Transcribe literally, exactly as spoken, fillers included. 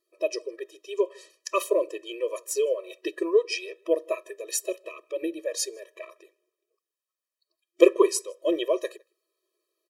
vantaggio competitivo a fronte di innovazioni e tecnologie portate dalle start-up nei diversi mercati. Per questo, ogni volta che